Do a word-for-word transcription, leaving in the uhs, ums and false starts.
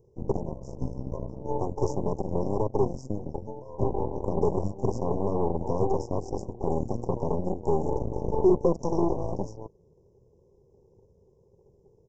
La cosa la primera era previsible. Cuando ellos expresaron la voluntad de casarse, sus parientes trataron de impedirlo. ¿Y por qué lo negaron?